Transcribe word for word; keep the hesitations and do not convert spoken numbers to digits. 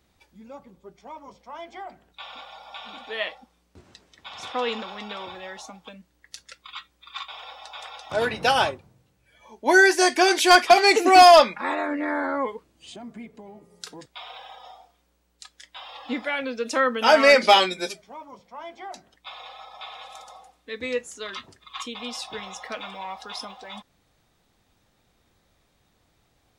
You looking for trouble, stranger? Bet. It's probably in the window over there or something. I already died. Where is that gunshot coming from? I don't know. Some people were... You're bound to determine. I am bound to determine. Trouble, stranger? Maybe it's their T V screens cutting them off or something.